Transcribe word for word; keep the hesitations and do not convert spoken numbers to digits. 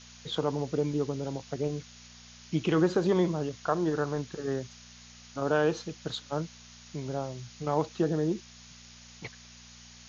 Eso lo hemos aprendido cuando éramos pequeños. Y creo que ese ha sido mi mayor cambio realmente. Ahora ese es personal, un gran, una hostia que me di.